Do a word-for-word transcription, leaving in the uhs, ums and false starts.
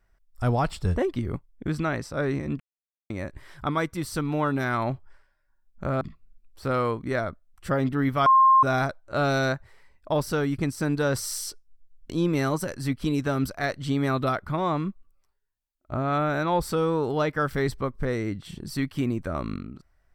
I watched it. Thank you. It was nice. I enjoyed it. I might do some more now. Uh, so yeah, trying to revive that. Uh, also, you can send us emails at zucchinithumbs at gmail dot com. Uh, and also like our Facebook page, Zucchini Thumbs.